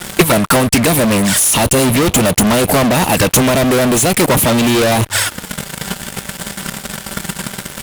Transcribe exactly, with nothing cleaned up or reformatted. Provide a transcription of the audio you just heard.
even county governments. Hata hivyo tunatumai kwamba atatuma rambirambi zake kwa familia